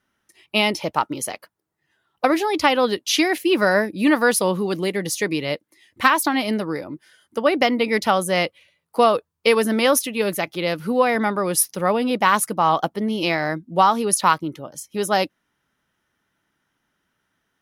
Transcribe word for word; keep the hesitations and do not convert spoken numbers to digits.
and hip-hop music. Originally titled Cheer Fever, Universal, who would later distribute it, passed on it in the room. The way Bendinger tells it, quote, "It was a male studio executive who I remember was throwing a basketball up in the air while he was talking to us. He was like,